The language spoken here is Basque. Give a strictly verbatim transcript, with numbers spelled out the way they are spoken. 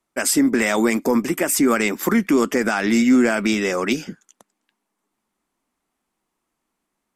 Asinple hauen konplikazioaren fruitu ote da lilura bide hori?